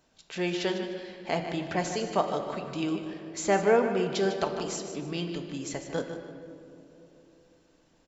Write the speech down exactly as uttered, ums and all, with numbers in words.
have been pressing for a quick deal, several major topics remain to be settled.